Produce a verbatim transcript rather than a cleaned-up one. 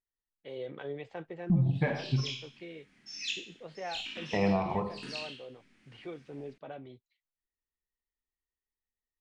Eh, a mí me está empezando a gustar, siento que, sí, o sea, el Eh, primer día casi lo Marcos. abandono, digo, esto no es para mí.